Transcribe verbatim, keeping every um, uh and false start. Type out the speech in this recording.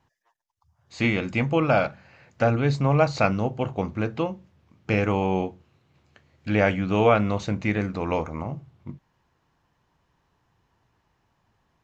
Sí, el tiempo la tal vez no la sanó por completo, pero le ayudó a no sentir el dolor, ¿no?